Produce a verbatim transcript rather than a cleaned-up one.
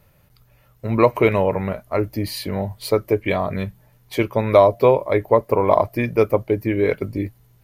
Un blocco enorme, altissimo, sette piani, circondato ai quattro lati da tappeti verdi.